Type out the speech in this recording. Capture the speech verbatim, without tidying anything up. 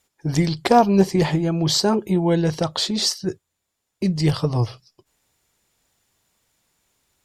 Deg lkar n At Yeḥya Musa iwala taqcict i d-yexḍeb.